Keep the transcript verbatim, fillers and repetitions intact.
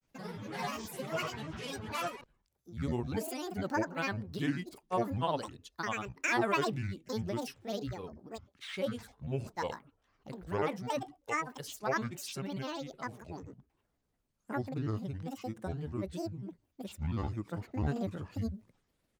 You're listening to the program Gates of Knowledge on R I B English Radio with Sheikh Mukhtar, a graduate of Islamic Seminary of Qom.